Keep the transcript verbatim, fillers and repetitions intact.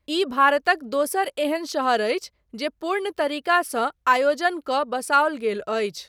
ई भारतक दोसर एहन शहर अछि जे पूर्ण तरीकासँ आयोजन कऽ बसाओल गेल अछि।